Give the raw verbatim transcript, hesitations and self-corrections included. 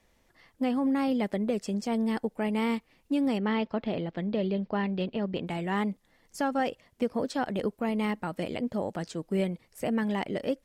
Ngày hôm nay là vấn đề chiến tranh Nga-Ukraine, nhưng ngày mai có thể là vấn đề liên quan đến eo biển Đài Loan. Do vậy, việc hỗ trợ để Ukraine bảo vệ lãnh thổ và chủ quyền sẽ mang lại lợi ích